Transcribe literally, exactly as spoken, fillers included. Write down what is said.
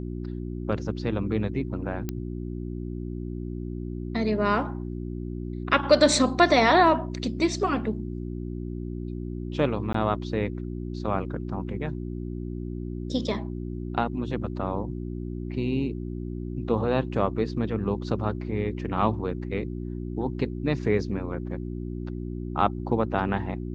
पर सबसे लंबी नदी गंगा है। अरे वाह, आपको तो सब पता है यार, आप कितने स्मार्ट हो। चलो मैं अब आपसे एक सवाल करता हूँ, ठीक है। ठीक है। आप मुझे बताओ कि दो हज़ार चौबीस में जो लोकसभा के चुनाव हुए थे वो कितने फेज में हुए थे। आपको बताना है